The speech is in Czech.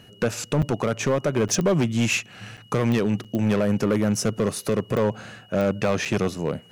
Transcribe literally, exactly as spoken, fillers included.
v tom pokračovat a kde třeba vidíš, kromě umělé inteligence, prostor pro další rozvoj?